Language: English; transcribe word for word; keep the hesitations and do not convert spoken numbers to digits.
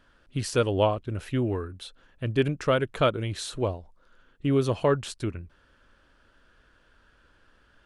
He said a lot in a few words, and didn't try to cut any swell. He was a hard student.